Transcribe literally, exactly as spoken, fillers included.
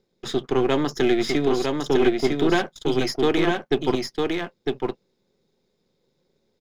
sus programas televisivos, sus programas sobre televisivos, cultura, sobre historia, de por historia, de por